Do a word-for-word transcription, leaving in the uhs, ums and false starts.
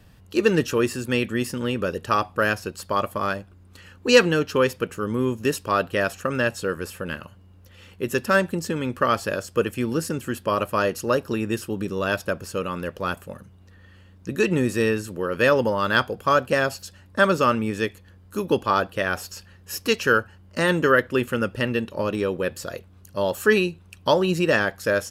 Given the choices made recently by the top brass at Spotify, we have no choice but to remove this podcast from that service for now. It's a time-consuming process, but if you listen through Spotify, it's likely this will be the last episode on their platform. The good news is we're available on Apple Podcasts, Amazon Music, Google Podcasts, Stitcher, and directly from the Pendant Audio website. All free, all easy to access,